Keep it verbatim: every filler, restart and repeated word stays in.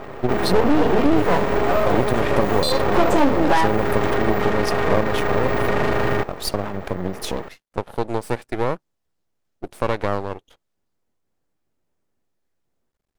وبصراحة قريته محتاج وقت بصراحة ما كملتش. طب خد نصيحتي بقى، اتفرج على ناروتو.